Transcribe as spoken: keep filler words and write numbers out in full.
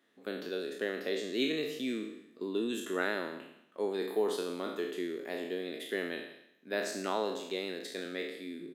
open to those experimentations. Even if you lose ground over the course of a month or two as you're doing an experiment, that's knowledge gain that's going to make you